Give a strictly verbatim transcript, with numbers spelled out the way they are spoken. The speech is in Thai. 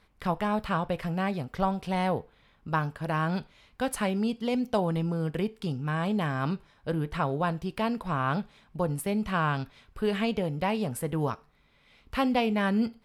เขาก้าวเท้าไปข้างหน้าอย่างคล่องแคล่วบางครั้งก็ใช้มีดเล่มโตในมือริดกิ่งไม้หนามหรือเถาวัลย์ที่กั้นขวางบนเส้นทางเพื่อให้เดินได้อย่างสะดวกทันใดนั้น